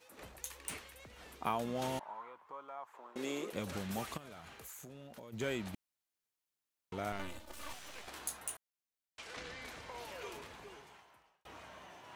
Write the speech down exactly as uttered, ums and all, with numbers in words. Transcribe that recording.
Àwọn ọ̀rẹ́ Tọ́lá fún ní ẹ̀bùn mọ́kànlá fún ọjọ́ ìbí láàrin.